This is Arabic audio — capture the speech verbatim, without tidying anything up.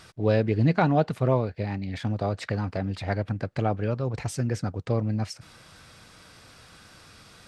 وبيغنيك عن وقت فراغك يعني، عشان ما تقعدش كده ما تعملش حاجة، فانت بتلعب رياضة وبتحسن جسمك وتطور من نفسك.